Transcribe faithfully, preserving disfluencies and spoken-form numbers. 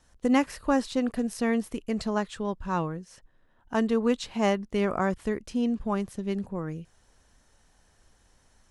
The next question concerns the intellectual powers, under which head there are thirteen points of inquiry.